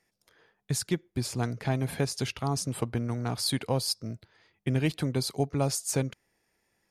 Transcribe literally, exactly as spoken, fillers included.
Es gibt bislang keine feste Straßenverbindung nach Südosten, in Richtung des Oblastzentrums